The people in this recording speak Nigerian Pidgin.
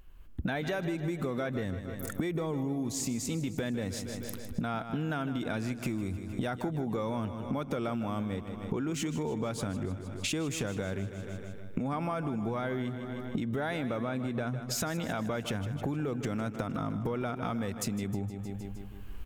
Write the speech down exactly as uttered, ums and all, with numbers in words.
Naija big big oga dem wey don rule since independence na Nnamdi Azikiwe, Yakubu Gowon, Murtala Muhammed, Olusegun Obasanjo, Shehu Shagari, Muhammadu Buhari, Ibrahim Babangida, Sani Abacha, Goodluck Jonathan and Bola Ahmed Tinubu.